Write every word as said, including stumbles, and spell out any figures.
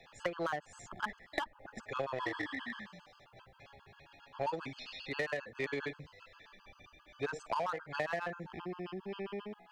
Say less. Go. Holy shit, dude. This arc, man.